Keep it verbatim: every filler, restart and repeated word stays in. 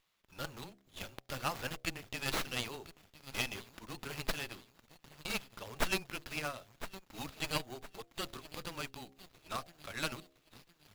నన్ను ఎంతగా వెనక్కి నెట్టివేస్తున్నాయో నేనెప్పుడూ గ్రహించలేదు. ఈ కౌన్సిలింగ్ ప్రక్రియ పూర్తిగా ఓ కొత్త దృక్పథం వైపు నా కళ్ళను